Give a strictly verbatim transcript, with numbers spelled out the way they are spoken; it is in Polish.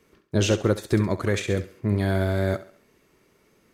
że akurat w tym okresie